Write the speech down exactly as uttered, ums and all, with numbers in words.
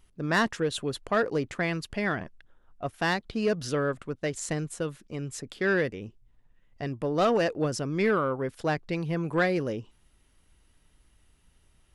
The mattress was partly transparent, a fact he observed with a sense of insecurity, and below it was a mirror reflecting him grayly.